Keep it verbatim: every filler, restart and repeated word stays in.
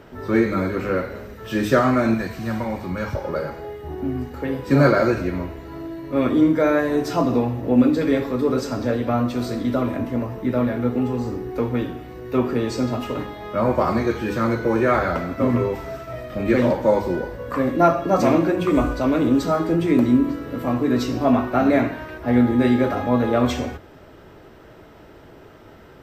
所以呢，就是纸箱呢，你得提前帮我准备好了呀。嗯，可以。现在来得及吗？嗯，应该差不多。我们这边合作的厂家一般就是一到两天嘛，一到两个工作日都会都可以生产出来。然后把那个纸箱的报价呀，你到时候统计好告诉我。可以。那那咱们根据嘛，咱们临仓根据您反馈的情况嘛，单量还有您的一个打包的要求。